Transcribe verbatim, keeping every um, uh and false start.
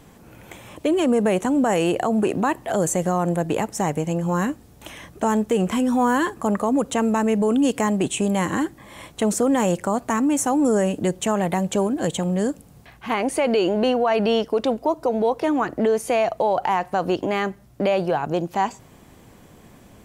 Đến ngày mười bảy tháng bảy, ông bị bắt ở Sài Gòn và bị áp giải về Thanh Hóa. Toàn tỉnh Thanh Hóa còn có một trăm ba mươi bốn nghi can bị truy nã. Trong số này có tám mươi sáu người được cho là đang trốn ở trong nước. Hãng xe điện bê i đê của Trung Quốc công bố kế hoạch đưa xe ồ ạt vào Việt Nam, đe dọa VinFast.